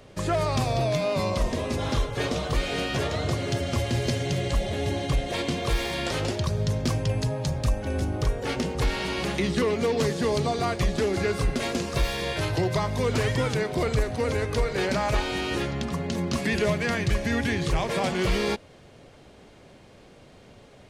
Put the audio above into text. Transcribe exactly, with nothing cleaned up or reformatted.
Ijó olówó ijó ọlọ́lá ni ijó Jésù. Kò gbà kólé kólé kólé kólé kólé rárá. Billionaire in the building, shout hallelujah.